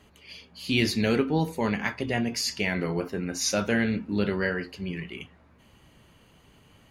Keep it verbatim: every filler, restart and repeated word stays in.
He is notable for an academic scandal within the Southern literary community.